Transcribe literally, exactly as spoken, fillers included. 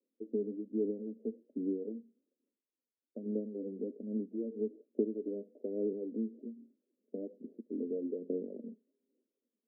Böyle videolarını çok seviyorum. Ondan dolayı zaten hani diğer rakipleri de biraz kolay olduğu için rahat bir şekilde geldi oraya yani.